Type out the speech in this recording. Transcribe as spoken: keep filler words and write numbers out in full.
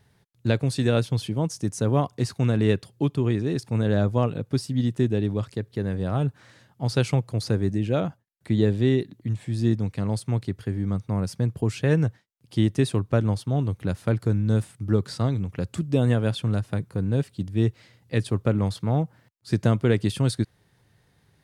La considération suivante, c'était de savoir est-ce qu'on allait être autorisé, est-ce qu'on allait avoir la possibilité d'aller voir Cap Canaveral, en sachant qu'on savait déjà qu'il y avait une fusée, donc un lancement qui est prévu maintenant la semaine prochaine, qui était sur le pas de lancement, donc la Falcon neuf Block cinq, donc la toute dernière version de la Falcon neuf qui devait être sur le pas de lancement. C'était un peu la question, est-ce que